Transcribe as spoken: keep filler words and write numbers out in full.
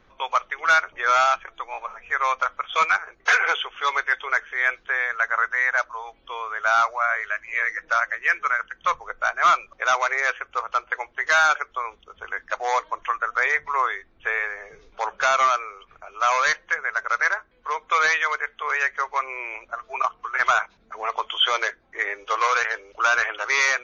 particular, llevaba, ¿cierto?, como pasajero a otras personas, sufrió, ¿cierto?, un accidente en la carretera producto del agua y la nieve que estaba cayendo en el sector porque estaba nevando. El agua nieve, ¿cierto?, es bastante complicada, ¿cierto?, se le escapó el control del vehículo y se volcaron al, al lado este de la carretera. Producto de ello, ¿cierto?, ella quedó con algunos problemas, algunas contusiones, en dolores musculares en la pierna.